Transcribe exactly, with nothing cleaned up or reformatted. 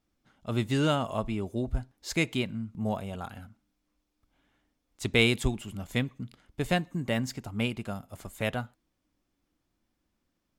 og vil videre op i Europa, skal gennem Moria-lejren. Tilbage i to tusind og femten befandt den danske dramatiker og forfatter